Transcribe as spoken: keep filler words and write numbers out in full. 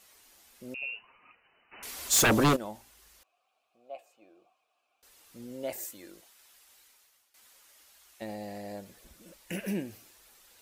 sobrino, nephew, nephew. Eh,